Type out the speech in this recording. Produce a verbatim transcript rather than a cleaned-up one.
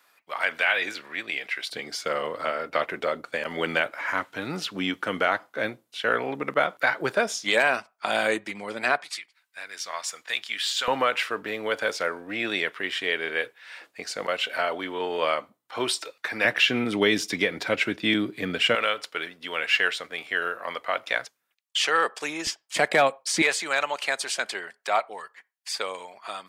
I, that is really interesting. So, uh, Doctor Doug Tham, when that happens, will you come back and share a little bit about that with us? Yeah, I'd be more than happy to. That is awesome. Thank you so much for being with us. I really appreciated it. Thanks so much. Uh, we will uh, post connections, ways to get in touch with you in the show notes, but if you want to share something here on the podcast? Sure, please check out C S U animal cancer center dot org. So um,